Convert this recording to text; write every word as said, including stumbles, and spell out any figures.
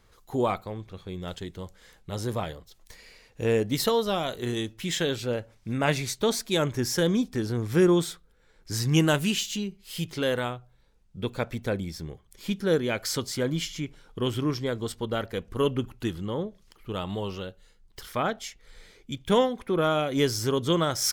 kułakom, trochę inaczej to nazywając. De Souza pisze, że nazistowski antysemityzm wyrósł z nienawiści Hitlera do kapitalizmu. Hitler, jak socjaliści, rozróżnia gospodarkę produktywną, która może trwać, i tą, która jest zrodzona z